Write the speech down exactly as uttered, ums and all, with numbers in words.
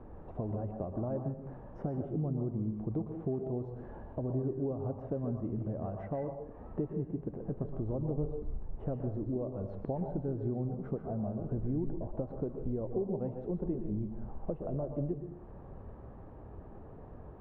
vergleichbar bleiben, zeige ich immer nur die Produktfotos, aber diese Uhr hat, wenn man sie in real schaut, definitiv etwas Besonderes. Ich habe diese Uhr als Bronze-Version schon einmal reviewed, auch das könnt ihr oben rechts unter dem i euch einmal in dem